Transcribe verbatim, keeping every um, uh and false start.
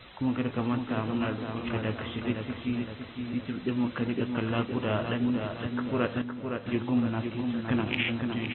kuma kada ka manta muna kada ka shiga ciki YouTube din mu ka riga kalla guda dan kura dan kura ya gumma na kana kana